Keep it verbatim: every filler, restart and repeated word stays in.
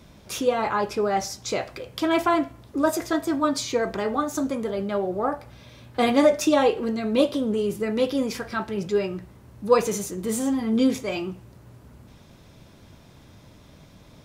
T I I two S chip. Can I find less expensive ones? Sure, but I want something that I know will work. And I know that T I, when they're making these, they're making these for companies doing voice assistant. This isn't a new thing.